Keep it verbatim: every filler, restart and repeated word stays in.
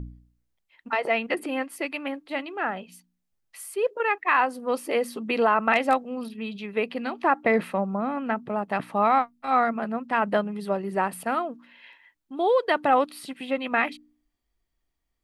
Mas ainda assim é do segmento de animais. Se por acaso você subir lá mais alguns vídeos e ver que não está performando na plataforma, não está dando visualização, muda para outros tipos de animais.